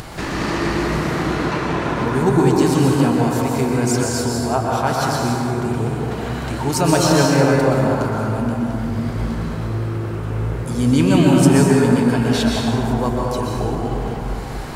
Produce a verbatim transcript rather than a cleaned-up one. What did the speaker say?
Mu bihugu bigize umuryango wa Afurika y'Iburasirazuba hashyizweho ihuriro rihuza amashyirahamwe y'abatwara amakamyo manini. Iyi ni imwe mu nzira yo kumenyekanisha amakuru vuba kugira ngo